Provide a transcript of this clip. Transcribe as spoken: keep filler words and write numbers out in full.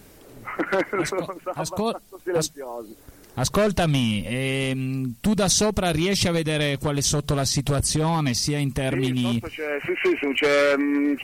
Asco- asco- silenziosi. Ascoltami, ehm, tu da sopra riesci a vedere qual è sotto la situazione, sia in termini... Sì, c'è, sì, sì, sì, c'è,